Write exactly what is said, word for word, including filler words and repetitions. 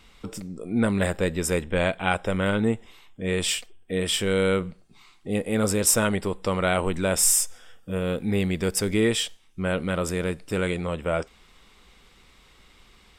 Nem lehet egy az egybe átemelni, és, és én, én azért számítottam rá, hogy lesz némi döcögés, mert, mert azért egy, tényleg egy nagy vált.